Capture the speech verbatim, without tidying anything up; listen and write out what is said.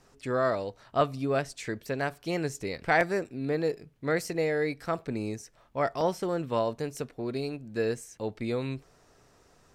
withdrawal of U S troops in Afghanistan. Private min- mercenary companies are also involved in supporting this opium